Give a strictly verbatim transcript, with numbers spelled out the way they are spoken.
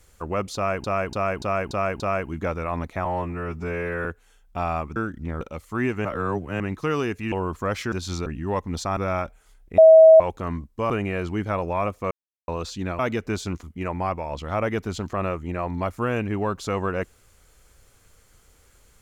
our website, site, site, site, site, site. We've got that on the calendar there. Uh, but you know, a free event, or, I mean, clearly if you are a refresher, this is a, you're welcome to sign that. Welcome. But the thing is, we've had a lot of folks tell us, you know, how do I get this in, you know, my balls, or how do I get this in front of, you know, my friend who works over at